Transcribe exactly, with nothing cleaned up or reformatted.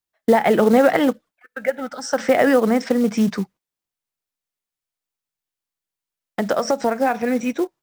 لا، الاغنيه بقى اللي بجد بتاثر فيها قوي اغنيه فيلم تيتو. انت اصلا اتفرجت على فيلم تيتو؟